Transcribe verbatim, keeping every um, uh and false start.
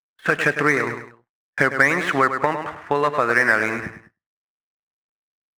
Such a thrill. Her veins were pumped full of adrenaline.